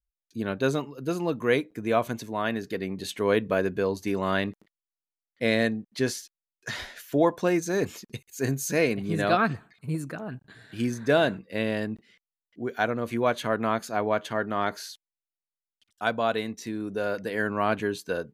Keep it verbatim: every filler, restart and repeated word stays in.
you know, it doesn't, it doesn't look great. The offensive line is getting destroyed by the Bills D line, and just four plays in, it's insane. He's you know, gone. He's gone. He's done. And we, I don't know if you watch Hard Knocks. I watch Hard Knocks. I bought into the, the Aaron Rodgers, the,